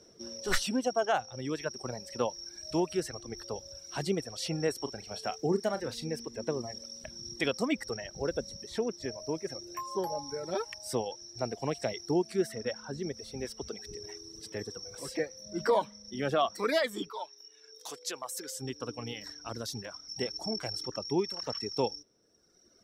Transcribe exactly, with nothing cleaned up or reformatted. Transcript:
ちょっと渋ジャパがあの用事があって来れないんですけど、同級生のトミックと初めての心霊スポットに来ました。オルタナでは心霊スポットやったことないのよ。てかトミックとね、俺たちって小中の同級生なんだよね。そうなんだよな。そうなんでこの機会同級生で初めて心霊スポットに行くっていうね、ちょっとやりたいと思います。オッケー、行こう。行きましょう。とりあえず行こう。こっちをまっすぐ進んでいったところにあるらしいんだよ。で今回のスポットはどういうところかっていうと、